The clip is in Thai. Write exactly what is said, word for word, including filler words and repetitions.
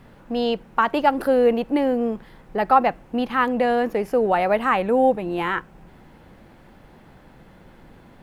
มีปาร์ตี้กลางคืนนิดนึงแล้วก็แบบมีทางเดินสวยๆเอาไว้ถ่ายรูปอย่างเงี้ย